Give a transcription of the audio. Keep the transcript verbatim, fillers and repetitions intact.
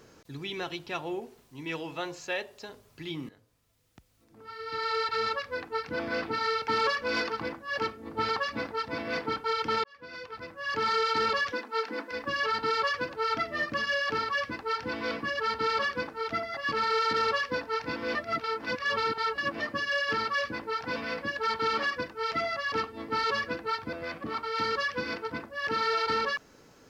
Louis-Marie Carreau, numéro vingt-sept, Pline.